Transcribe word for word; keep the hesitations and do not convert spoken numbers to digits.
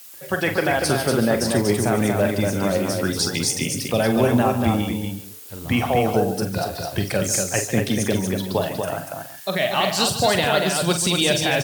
Predict the matches for the next two weeks, how many lefties and righties for each of these teams, but I would not be beholden to that because I think he's going to lose playing time. Okay, I'll just point out, this is what C B S has